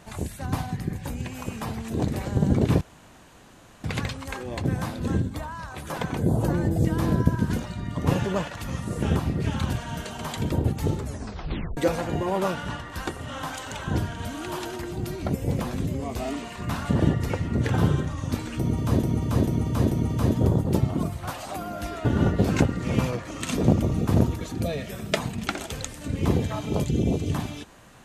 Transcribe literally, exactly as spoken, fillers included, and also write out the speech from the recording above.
Apa itu bang? Jangan sampai ke bawah bang.